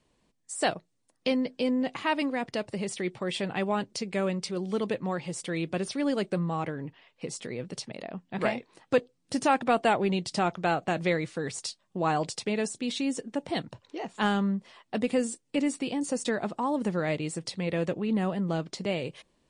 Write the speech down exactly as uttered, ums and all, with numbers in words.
So in in having wrapped up the history portion, I want to go into a little bit more history, but it's really like the modern history of the tomato. Okay? Right. But to talk about that, we need to talk about that very first wild tomato species, the pimp. Yes. Um, because it is the ancestor of all of the varieties of tomato that we know and love today.